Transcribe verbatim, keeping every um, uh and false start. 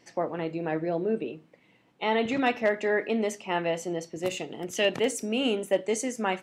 export when I do my real movie. And I drew my character in this canvas in this position. And so this means that this is my